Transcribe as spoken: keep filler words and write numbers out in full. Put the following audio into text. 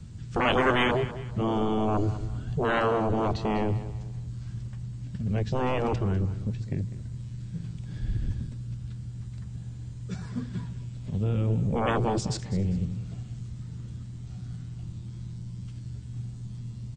for my overview, um, now I'm going to, I'm actually on time, which is good. Although, we may have lost the screen.